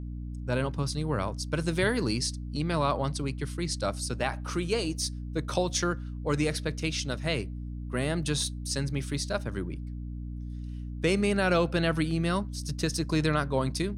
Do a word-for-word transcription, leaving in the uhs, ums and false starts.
that I don't post anywhere else. But at the very least, email out once a week your free stuff. So that creates the culture or the expectation of, hey, Graham just sends me free stuff every week. They may not open every email. Statistically, they're not going to.